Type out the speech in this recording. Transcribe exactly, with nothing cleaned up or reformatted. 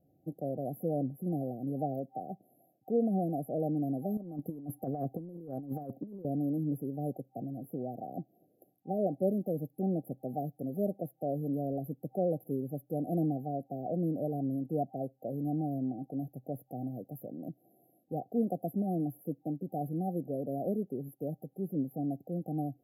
ja se on sinällään jo valtaa. Kuumahuoneessa oleminen on vähemmän kiinnostavaa kuin miljooniin ihmisiin vaikuttaminen suoraan. Vallan perinteiset tunnukset on vaihtunut verkostoihin, joilla sitten kollektiivisesti on enemmän valtaa omiin elämiin, työpaikkoihin ja maailmaan kuin ehkä koskaan aikaisemmin. Ja kuinka tässä maailmassa sitten pitäisi navigoida, ja erityisesti ehkä kysymys on, että kuinka nämä